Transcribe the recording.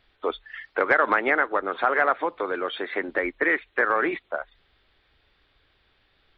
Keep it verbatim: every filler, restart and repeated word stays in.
Pero claro, mañana cuando salga la foto de los sesenta y tres terroristas